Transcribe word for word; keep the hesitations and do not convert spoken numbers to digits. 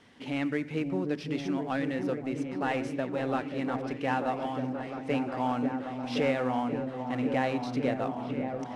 Canberra people, the traditional owners of this place that we're lucky enough to gather on, think on, share on and engage together on.